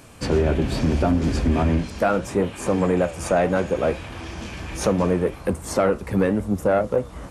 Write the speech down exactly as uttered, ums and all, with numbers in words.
So they added some redundancy money. Guaranteed some money left aside now, but like some money that had started to come in from therapy.